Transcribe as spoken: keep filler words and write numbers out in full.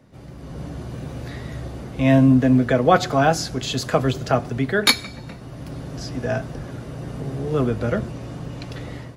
And then we've got a watch glass, which just covers the top of the beaker. See that a little bit better.